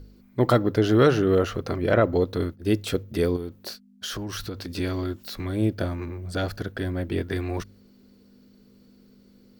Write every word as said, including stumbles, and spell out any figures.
Ну, как бы ты живешь, живешь, вот там я работаю, дети что-то делают, Шур что-то делает, мы там завтракаем, обедаем, ужинаем.